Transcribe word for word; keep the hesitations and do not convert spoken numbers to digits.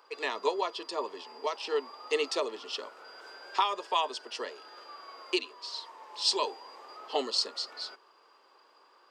Now, go watch your television. Watch your any television show. How are the fathers portrayed? Idiots. Slow. Homer Simpsons.